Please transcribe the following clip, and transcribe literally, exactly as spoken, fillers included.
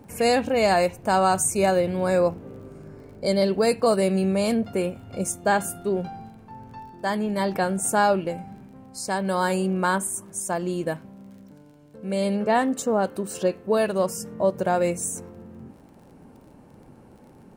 férrea está vacía de nuevo. En el hueco de mi mente estás tú, tan inalcanzable, ya no hay más salida. Me engancho a tus recuerdos otra vez.